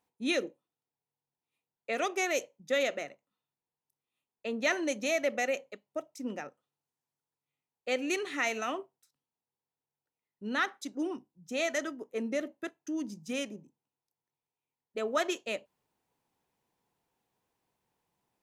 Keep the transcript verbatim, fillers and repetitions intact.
yeru e rogere joyeɓere e jalne jeeɗeɓere e pottingal Erling Haaland natti ɗum jeeɗiɗi e nder pettuuji jeeɗiɗi ɗe waɗi e